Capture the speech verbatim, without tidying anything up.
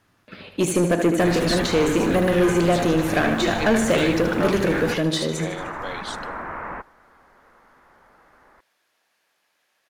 I simpatizzanti francesi vennero esiliati in Francia al seguito delle truppe francesi.